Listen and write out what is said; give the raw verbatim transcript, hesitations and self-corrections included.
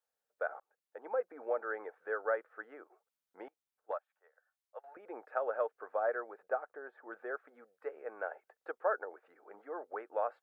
bound, and you might be wondering if they're right for you. Meet PlushCare, a leading telehealth provider with doctors who are there for you day and night to partner with you in your weight loss